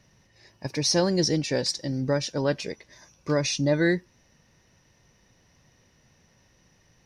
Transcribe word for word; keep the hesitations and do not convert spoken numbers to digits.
After selling his interest in Brush Electric, Brush never